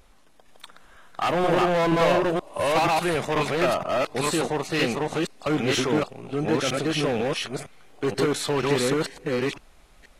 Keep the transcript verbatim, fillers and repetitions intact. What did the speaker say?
арван онд Оролцооны хуралд улсын хурлын хоёр гишүүн зөндөө жанчны шуумш битүүр сууж ирээд